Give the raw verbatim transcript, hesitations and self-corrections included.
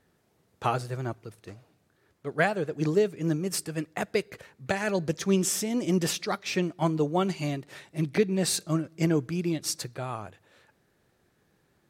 positive and uplifting, but rather that we live in the midst of an epic battle between sin and destruction on the one hand and goodness in obedience to God